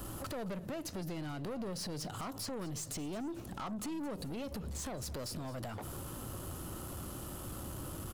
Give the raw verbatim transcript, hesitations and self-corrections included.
Oktobra pēcpusdienā dodos uz Atsones ciemu, apdzīvotu vietu Salaspils novadā.